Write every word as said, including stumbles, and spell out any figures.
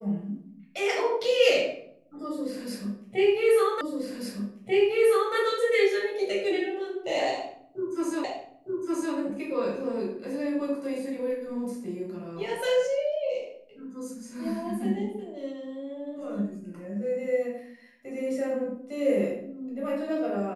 うん。え、大きい。そうそうそうそう。ペンギンそんな、そうそうそう。ペンギンそんな土地で一緒に来てくれるなんて。そうそう。そうそう。結構、そう、私が横行くと一緒に俺も持つって言うから。優しい。そうそうそう。幸せですね。そうなんですよね。それで、で、電車乗って、で、まあうん。一応だから、